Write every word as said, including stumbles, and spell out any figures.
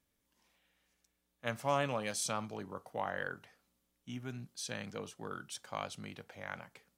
And finally, assembly required. Even saying those words caused me to panic.